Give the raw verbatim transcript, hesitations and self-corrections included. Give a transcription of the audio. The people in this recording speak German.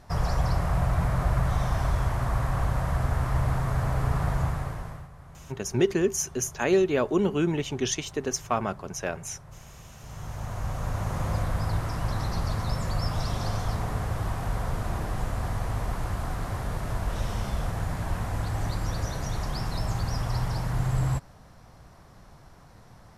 des Mittels ist Teil der unrühmlichen Geschichte des Pharmakonzerns.